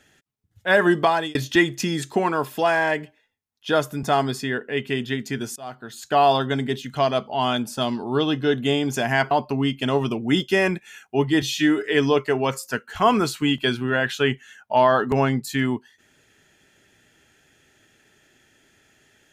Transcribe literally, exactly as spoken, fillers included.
Hey everybody, it's J T's Corner Flag. Justin Thomas here, aka J T the Soccer Scholar. Going to get you caught up on some really good games that happened out the week and over the weekend. We'll get you a look at what's to come this week, as we actually are going to